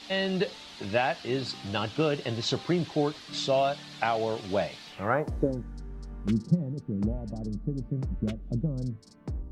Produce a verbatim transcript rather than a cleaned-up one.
And that is not good, and the Supreme Court saw it our way. All right? So you can, if you're a law-abiding citizen, get a gun.